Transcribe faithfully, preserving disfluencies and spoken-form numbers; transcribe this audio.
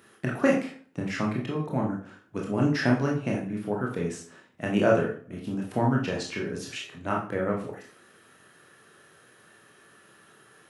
and quick!" then shrunk into a corner, with one trembling hand before her face, and the other making the former gesture as if she could not bear a voice.